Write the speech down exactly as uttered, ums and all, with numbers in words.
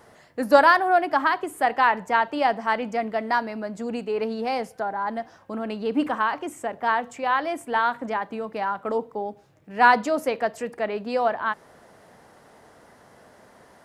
इस दौरान उन्होंने कहा कि सरकार जाति आधारित जनगणना में मंजूरी दे रही है। इस दौरान उन्होंने ये भी कहा कि सरकार छियालीस लाख जातियों के आंकड़ों को राज्यों से एकत्रित करेगी और